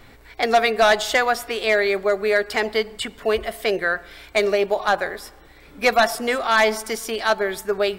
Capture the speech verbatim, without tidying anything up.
And loving God, show us the area where we are tempted to point a finger and label others. Give us new eyes to see others the way